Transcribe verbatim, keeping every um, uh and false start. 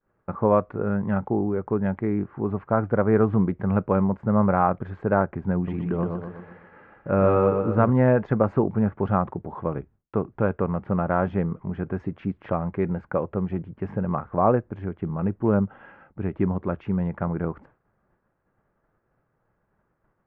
zachovat nějakou, jako nějaký v uvozovkách zdravý rozum, byť tenhle pojem moc nemám rád, protože se dá taky zneužít dost. Uh, za mě třeba jsou úplně v pořádku pochvaly. To, to je to, na co narážím. Můžete si číst články dneska o tom, že dítě se nemá chválit, protože ho tím manipulujeme, protože tím ho tlačíme někam, kde ho chceme.